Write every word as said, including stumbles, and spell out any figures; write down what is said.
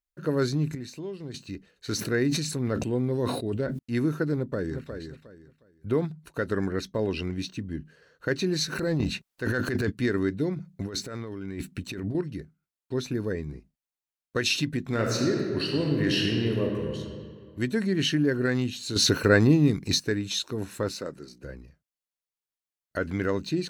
Возникли сложности со строительством наклонного хода и выхода на поверхность. Дом, в котором расположен вестибюль, хотели сохранить, так как это первый дом, восстановленный в Петербурге после войны. Почти пятнадцать лет ушло на решение вопроса. В итоге решили ограничиться сохранением исторического фасада здания. Адмиралтейск